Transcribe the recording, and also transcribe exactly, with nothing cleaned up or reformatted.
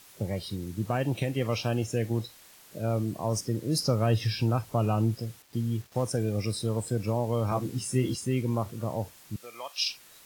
brechen. Die beiden kennt ihr wahrscheinlich sehr gut ähm, aus dem österreichischen Nachbarland. Die Vorzeigeregisseure für Genre haben Ich sehe, ich sehe gemacht oder auch The Lodge.